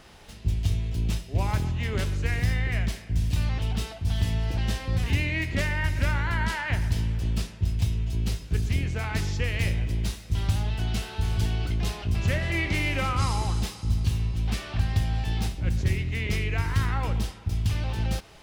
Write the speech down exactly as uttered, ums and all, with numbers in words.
what you have said. You can't dry the tears I shed. Take it on, take it out.